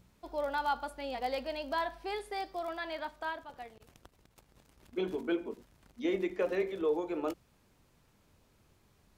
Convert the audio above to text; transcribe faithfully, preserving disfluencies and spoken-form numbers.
तो कोरोना वापस नहीं आएगा, लेकिन एक बार फिर से कोरोना ने रफ्तार पकड़ ली। बिल्कुल बिल्कुल यही दिक्कत है कि लोगों के मन